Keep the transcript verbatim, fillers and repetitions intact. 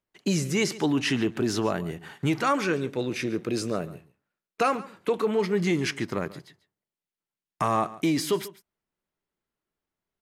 И здесь получили призвание. Не там же они получили признание. Там только можно денежки тратить. А и, собственно,